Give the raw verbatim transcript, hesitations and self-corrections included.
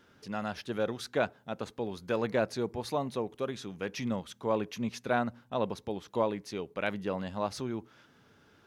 Na návšteve Ruska, a to spolu s delegáciou poslancov, ktorí sú väčšinou z koaličných strán alebo spolu s koalíciou pravidelne hlasujú.